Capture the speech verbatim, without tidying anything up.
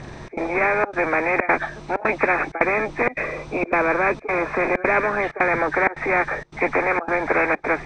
de manera muy transparente, y la verdad que celebramos esa democracia que tenemos dentro de nuestra